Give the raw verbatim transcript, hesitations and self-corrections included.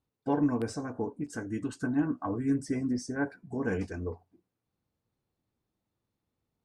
Porno bezalako hitzak dituztenean audientzia indizeak gora egiten du.